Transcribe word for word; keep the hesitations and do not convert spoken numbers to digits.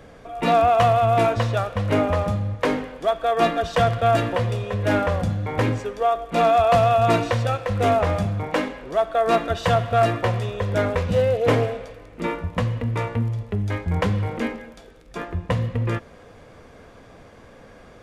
Shaka, rocka, rocka, shaka for me now. It's a rocka, shaka, rocka, rocka, shaka for me now, yeah.